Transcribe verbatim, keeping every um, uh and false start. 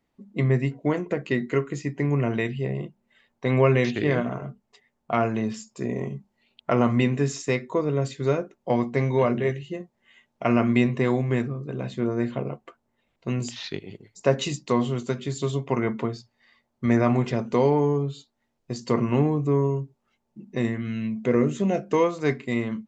y me di cuenta que creo que sí tengo una alergia, ¿eh? Tengo Sí, alergia al, este, al ambiente seco de la ciudad o tengo ujú, alergia al ambiente húmedo de la ciudad de Jalapa. Entonces, sí, está chistoso, está chistoso porque pues me da mucha tos, estornudo, em, pero es una tos de que